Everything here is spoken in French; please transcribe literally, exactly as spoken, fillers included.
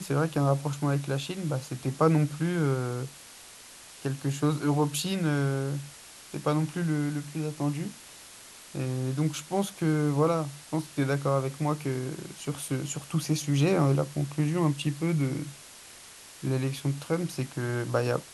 c'est vrai qu'un rapprochement avec la Chine, bah, c'était pas non plus euh, quelque chose. Europe-Chine, euh, c'est pas non plus le, le plus attendu. Et donc je pense que voilà, je pense que tu es d'accord avec moi que sur ce, sur tous ces sujets, hein, la conclusion un petit peu de l'élection de Trump, c'est que bah, il y a